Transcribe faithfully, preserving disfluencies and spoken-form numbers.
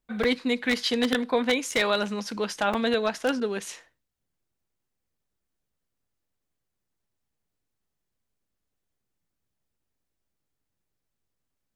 Britney e Christina já me convenceu. Elas não se gostavam, mas eu gosto das duas.